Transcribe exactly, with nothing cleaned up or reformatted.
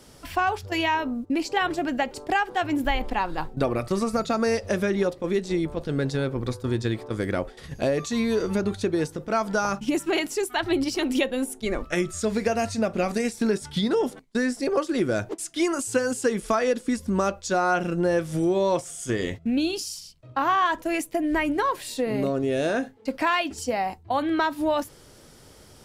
fałsz, to ja myślałam, żeby dać prawda, więc daję prawda. Dobra, to zaznaczamy Eweli odpowiedzi i potem będziemy po prostu wiedzieli, kto wygrał. E, czyli według ciebie jest to prawda? Jest moje trzysta pięćdziesiąt jeden skinów. Ej, co wy gadacie? Naprawdę jest tyle skinów? To jest niemożliwe. Skin Sensei Fire Fist ma czarne włosy. Miś... A, to jest ten najnowszy. No nie? Czekajcie, on ma włosy...